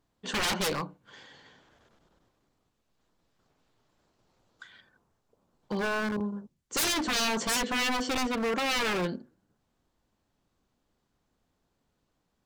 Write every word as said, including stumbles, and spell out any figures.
좋아해요. 어, 제일 좋아, 제일 좋아하는 시리즈물은